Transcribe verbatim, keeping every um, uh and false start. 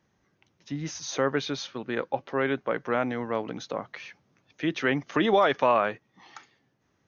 These services will be operated by brand new rolling stock, featuring free Wi-Fi.